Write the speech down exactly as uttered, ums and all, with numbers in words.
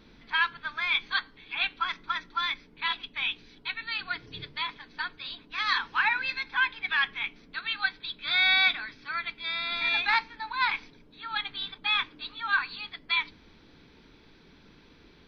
Top of the list. A plus plus plus. Happy face. Everybody wants to be the best at something. Yeah, why are we even talking about this? Nobody wants to be good or sort of good. You're the best in the West. You want to be the best, and you are. You're the best.